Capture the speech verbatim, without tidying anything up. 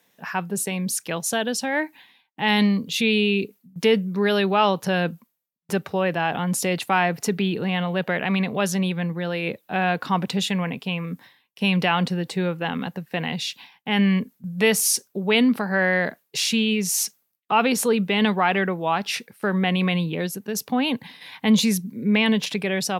have the same skill set as her. And she did really well to deploy that on stage five to beat Liana Lippert. I mean, it wasn't even really a competition when it came came down to the two of them at the finish. And this win for her, she's obviously been a rider to watch for many, many years at this point. And she's managed to get herself